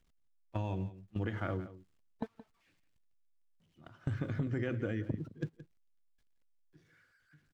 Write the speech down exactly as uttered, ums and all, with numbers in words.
آه، مريحة أوي. بجد أيوه.